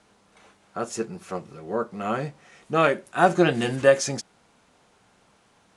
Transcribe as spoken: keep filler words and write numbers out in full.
That's it in front of the work now. Now, I've got an indexing